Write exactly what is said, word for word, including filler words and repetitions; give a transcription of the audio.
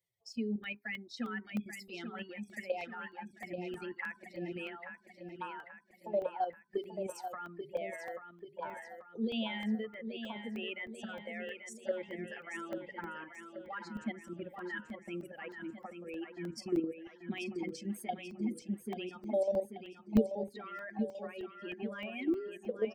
to my friend Sean, my friend family yesterday. I got an amazing package in the mail, uh, full of goodies from their uh, land that they cultivate and some of their excursions around uh, Washington, some beautiful natural things that I can incorporate into my intention setting, intention setting a whole beautiful jar of dried dandelion.